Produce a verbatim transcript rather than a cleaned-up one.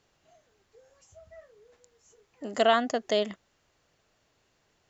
гранд отель